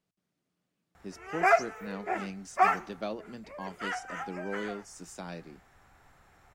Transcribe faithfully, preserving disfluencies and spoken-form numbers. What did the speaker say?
His portrait now hangs in the Development Office of the Royal Society.